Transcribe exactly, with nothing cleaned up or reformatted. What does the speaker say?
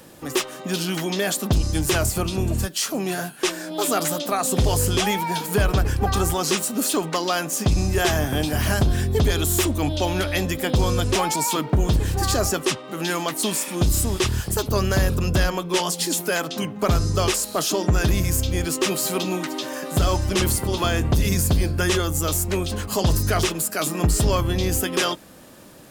Держи в уме, что тут нельзя свернуть. О чем я? Базар за трассу после ливня. Верно, мог разложиться, да все в балансе. Не верю сукам, помню Энди, как он окончил свой путь. Сейчас я в нем отсутствует суть. Зато на этом демо голос чистая ртуть. Парадокс, пошел на риск, не рискнув свернуть. За окнами всплывает диск, не дает заснуть. Холод в каждом сказанном слове не согрел.